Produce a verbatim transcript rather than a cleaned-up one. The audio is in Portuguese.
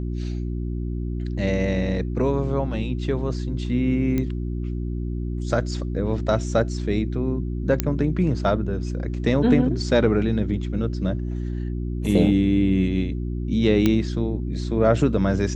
é, provavelmente eu vou sentir satisfa- eu vou estar satisfeito daqui a um tempinho, sabe? Que tem o uhum. tempo do cérebro ali, né? vinte minutos, né? E, e aí isso, isso ajuda, mas esse